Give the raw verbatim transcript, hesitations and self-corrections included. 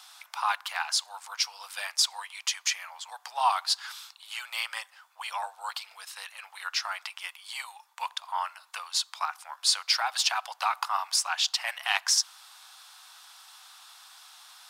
podcasts or virtual events or YouTube channels or blogs, you name it, we are working with it, and we are trying to get you booked on those platforms. So travis chappell dot com slash ten x